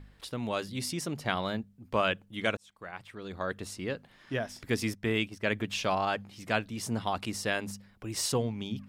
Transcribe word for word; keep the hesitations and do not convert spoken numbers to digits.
Them was you see some talent, but you got to scratch really hard to see it. Yes, because he's big, he's got a good shot, he's got a decent hockey sense, but he's so meek.